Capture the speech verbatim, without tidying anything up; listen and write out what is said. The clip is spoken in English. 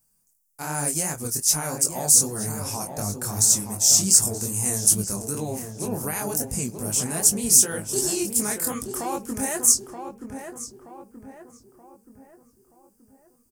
Uh, yeah, but the child's uh, yeah, also wearing a hot dog costume, and she's holding hands with a little little rat with a paintbrush, and that's me, sir. Hee hee, can I come crawl up your pants? Crawl up your pants? Crawl up your pants?